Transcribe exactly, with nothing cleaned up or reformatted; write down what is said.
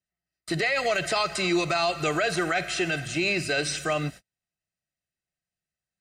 Today I want to talk to you about the resurrection of Jesus from